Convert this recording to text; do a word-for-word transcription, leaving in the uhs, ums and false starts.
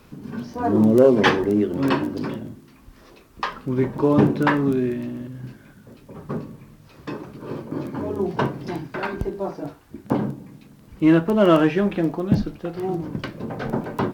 לא, אבל הוא לעיר. ובקונטה ו... Il n'y en a pas dans la région qui en connaissent peut-être.